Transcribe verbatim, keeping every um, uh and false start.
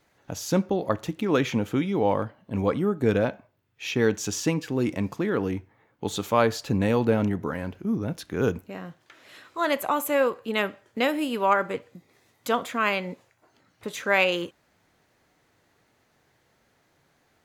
A simple articulation of who you are and what you are good at, shared succinctly and clearly, will suffice to nail down your brand. Ooh, that's good. Yeah. Well, and it's also, you know, know who you are, but don't try and portray